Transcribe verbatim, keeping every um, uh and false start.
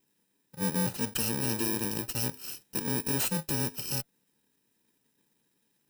If you don't, then don't. If you don't,